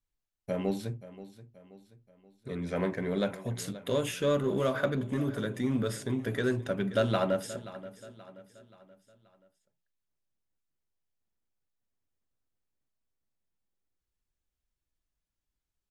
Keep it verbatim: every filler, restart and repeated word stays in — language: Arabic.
فاهم قصدي؟ يعني زمان كان يقول لك حط ستاشر ولو حابب اتنين وتلاتين، بس انت كده انت بتدلع نفسك.